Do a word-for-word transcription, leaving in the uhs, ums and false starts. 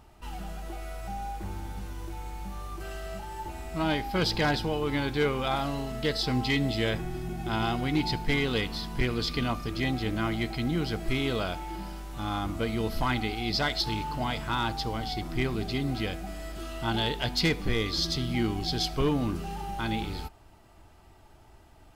Right, first guys, what we're going to do, I'll get some ginger. Uh, we need to peel it, peel the skin off the ginger. Now you can use a peeler, um, but you'll find it is actually quite hard to actually peel the ginger. And a, a tip is to use a spoon, and it is